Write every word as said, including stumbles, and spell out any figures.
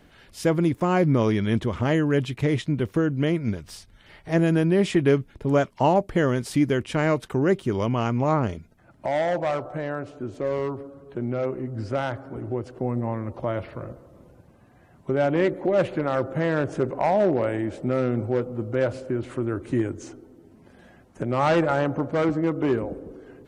seventy-five million dollars into higher education deferred maintenance, and an initiative to let all parents see their child's curriculum online. All of our parents deserve to know exactly what's going on in the classroom. Without any question, our parents have always known what the best is for their kids. Tonight, I am proposing a bill